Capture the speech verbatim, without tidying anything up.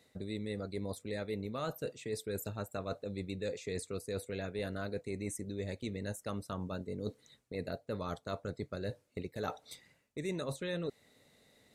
අඩුවී මේ වගේම ඕස්ට්‍රේලියාවේ නිවාස ක්ෂේත්‍රය සහ තවත් විවිධ ක්ෂේත්‍ර ඔස්සේ ඕස්ට්‍රේලියාවේ අනාගතයේදී සිදුවිය හැකි වෙනස්කම් සම්බන්ධයෙන් උත් මේ දත්ත වාර්තා ප්‍රතිඵල හෙළි කළා. ඉතින් ඕස්ට්‍රේලියානු